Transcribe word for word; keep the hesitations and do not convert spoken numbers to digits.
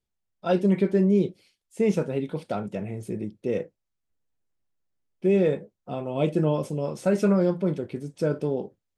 相手の拠点に戦車とヘリコプターみたいな編成で行って、で、あの相手のその最初のよんポイントを削っちゃうと、